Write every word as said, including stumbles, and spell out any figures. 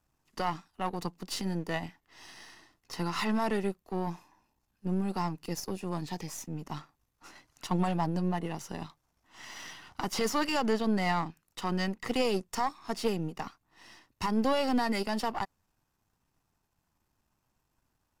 라고 덧붙이는데 제가 할 말을 잃고 눈물과 함께 소주 원샷 했습니다. 정말 맞는 말이라서요. 아, 제 소개가 늦었네요. 저는 크리에이터 허지혜입니다. 반도에 흔한 애견샵